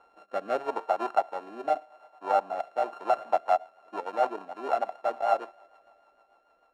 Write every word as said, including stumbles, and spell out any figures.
استمر بطريقة سليمة وما يحتاج لخبطة في علاج المريض. أنا بحتاج أعرف